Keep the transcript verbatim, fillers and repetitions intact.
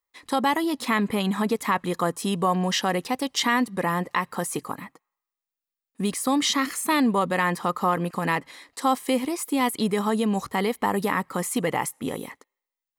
تا برای کمپین‌های تبلیغاتی با مشارکت چند برند عکاسی کند. ویکسوم شخصاً با برندها کار می‌کند تا فهرستی از ایده‌های مختلف برای عکاسی به دست بیاید.